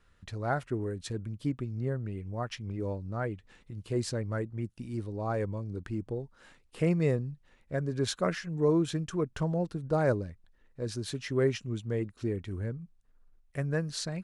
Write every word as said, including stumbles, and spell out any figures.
until afterwards had been keeping near me and watching me all night in case I might meet the evil eye among the people, came in, and the discussion rose into a tumult of dialect as the situation was made clear to him, and then sank